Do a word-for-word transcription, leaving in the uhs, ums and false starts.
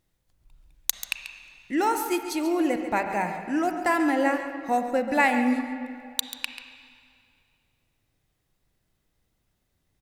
Lɔ si tsiwu le paga lɔ tame la xɔ ƒe blaenyi.